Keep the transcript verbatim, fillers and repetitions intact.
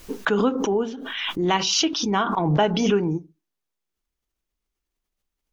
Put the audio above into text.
que repose la Shekhina en Babylonie.